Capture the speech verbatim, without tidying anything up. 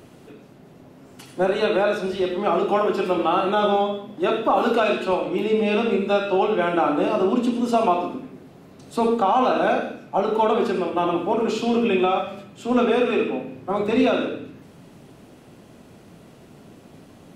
நிறைய வேலை செஞ்சு எப்பவுமே அழுக்கோடு வச்சுருந்தோம்னா என்ன ஆகும்? எப்போ அழுக்காயிருச்சோ இனிமேலும் இந்த தோல் வேண்டான்னு அதை உரிச்சு புதுசாக மாற்றுது. ஸோ காலை அழுக்கோடு வச்சுருந்தோம்னா நம்ம போட்டுக்க ஷூ இருக்கு இல்லைங்களா, ஷூவில் வேர்வை இருக்கும், நமக்கு தெரியாது.